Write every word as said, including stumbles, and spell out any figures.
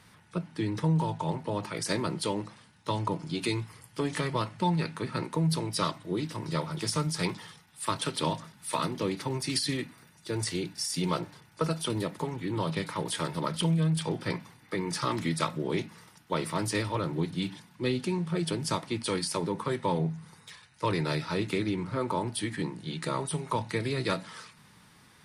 不斷通過廣播提醒民眾，當局已經對計劃當日舉行公眾集會同遊行嘅申請發出咗反對通知書，因此市民不得進入公園內嘅球場同埋中央草坪並參與集會，違反者可能會以未經批准集結罪受到拘捕。多年嚟喺紀念香港主權移交中國嘅呢一日，